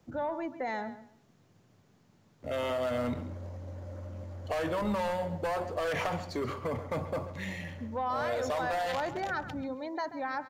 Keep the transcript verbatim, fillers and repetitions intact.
Go with them. Um, I don't know, but I have to. Why? Uh, why? Why do you have to? You mean that you have